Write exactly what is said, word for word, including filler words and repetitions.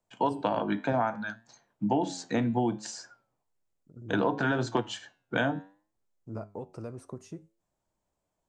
مش قطة، بيتكلم عن بوس ان بوتس، لا. القط اللي لابس كوتش، فاهم؟ لا، قط لابس كوتشي.